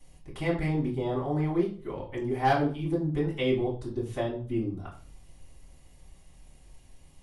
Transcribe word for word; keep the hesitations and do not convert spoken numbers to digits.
The campaign began only a week ago, and you haven't even been able to defend Vilna.